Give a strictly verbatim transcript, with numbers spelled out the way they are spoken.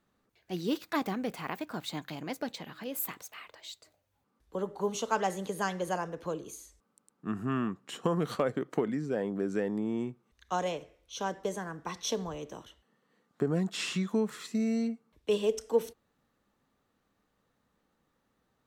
و یک قدم به طرف کاپشن قرمز با چراغ‌های سبز برداشت. برو گم شو قبل از اینکه زنگ بزنم به پلیس. اهم تو میخوای به پلیس زنگ بزنی؟ آره شاید بزنم بچه مایه‌دار. به من چی گفتی؟ بهت گفت